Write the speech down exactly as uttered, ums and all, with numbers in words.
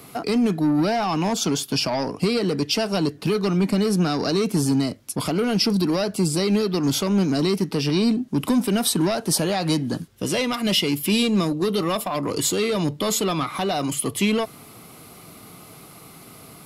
ان جواه عناصر استشعار هي اللي بتشغل التريجر ميكانيزم او آلية الزنات. وخلونا نشوف دلوقتي ازاي نقدر نصمم آلية التشغيل وتكون في نفس الوقت سريعة جدا. فزي ما احنا شايفين موجود الرافعة الرئيسية متصلة مع حلقة مستطيلة